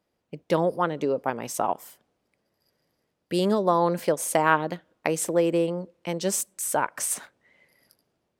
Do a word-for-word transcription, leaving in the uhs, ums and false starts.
I don't want to do it by myself. Being alone feels sad, isolating, and just sucks.